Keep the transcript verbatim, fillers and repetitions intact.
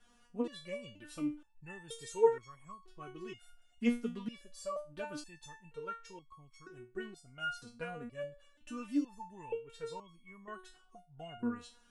What is gained if some nervous disorders are helped by belief? If the belief itself devastates our intellectual culture and brings the masses down again to a view of the world which has all the earmarks of barbarism?